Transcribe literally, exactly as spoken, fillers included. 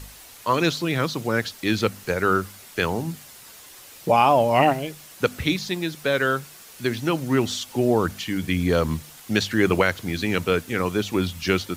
honestly, House of Wax is a better film. Wow, all right. The pacing is better. There's no real score to the um, Mystery of the Wax Museum, but, you know, this was just a,